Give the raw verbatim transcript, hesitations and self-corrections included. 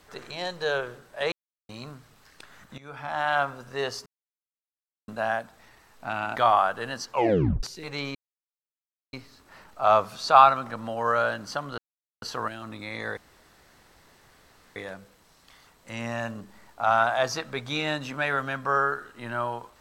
At the end of eighteen, you have this that uh, God, and it's old cities of Sodom and Gomorrah and some of the surrounding area. And uh, as it begins, you may remember, you know,